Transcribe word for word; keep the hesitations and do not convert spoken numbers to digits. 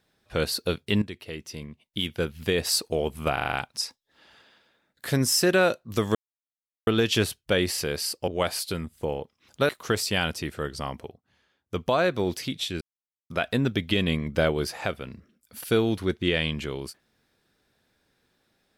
of indicating either this or that. Consider the re- religious basis of Western thought. Like Christianity, for example. The Bible teaches that in the beginning there was heaven, filled with the angels.